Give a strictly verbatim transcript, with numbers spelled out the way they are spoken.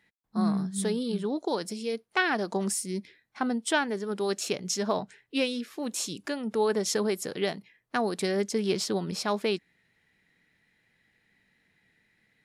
嗯，嗯，所以如果这些大的公司他们赚了这么多钱之后愿意负起更多的社会责任，那我觉得这也是我们消费